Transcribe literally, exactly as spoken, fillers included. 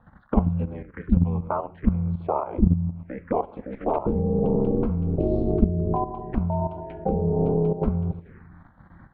Up an invisible mountain inside, they got to fly.